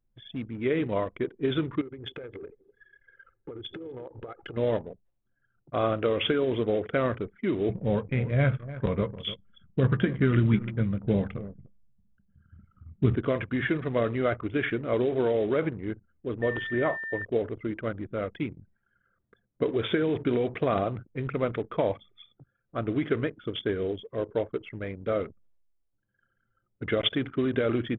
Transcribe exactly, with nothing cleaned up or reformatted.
C B A market is improving steadily, but it's still not back to normal. And our sales of alternative fuel, or A F products, were particularly weak in the quarter. With the contribution from our new acquisition, our overall revenue was modestly up on quarter three twenty thirteen. But with sales below plan, incremental costs, and a weaker mix of sales, our profits remain down. Adjusted fully diluted